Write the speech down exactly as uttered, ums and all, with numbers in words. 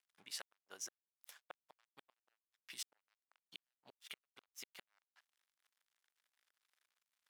بیش از اندازه پیش مشکل